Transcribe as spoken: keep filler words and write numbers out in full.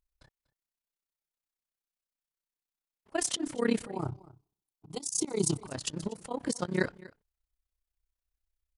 Question forty-four. This series of questions will focus on your